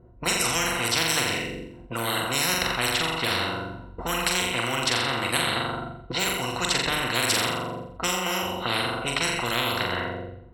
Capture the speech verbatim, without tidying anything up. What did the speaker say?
ᱢᱤᱫ ᱦᱚᱲ ᱮᱡᱮᱱᱴ ᱞᱟᱹᱜᱤᱫ ᱱᱚᱣᱟ ᱱᱮᱦᱟᱛ ᱦᱟᱭᱪᱚᱠ ᱡᱟᱦᱟᱸ ᱯᱷᱳᱱᱜᱮ ᱮᱢᱚᱱ ᱡᱟᱦᱟᱸ ᱢᱮᱱᱟᱜᱼᱟ ᱡᱮ ᱩᱱᱠᱩ ᱪᱮᱛᱟᱱ ᱜᱟᱨᱡᱟᱣ, ᱠᱟᱹᱣᱢᱟᱹᱣ ᱟᱨ ᱮᱜᱮᱨ ᱠᱚᱨᱟᱣ ᱟᱠᱟᱱᱟ।